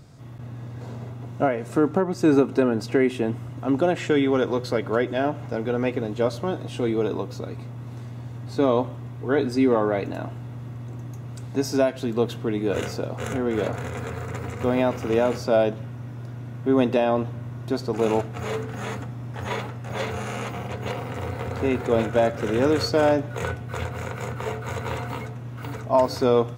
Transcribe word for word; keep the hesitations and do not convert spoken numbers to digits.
Alright, for purposes of demonstration, I'm going to show you what it looks like right now. Then I'm going to make an adjustment and show you what it looks like. So, we're at zero right now. This is actually looks pretty good, so here we go. Going out to the outside, we went down just a little. Okay, going back to the other side. Also